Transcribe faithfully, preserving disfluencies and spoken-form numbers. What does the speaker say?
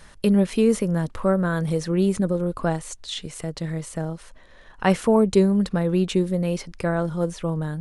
"In refusing that poor man his reasonable request," she said to herself, "I foredoomed my rejuvenated girlhood's romance.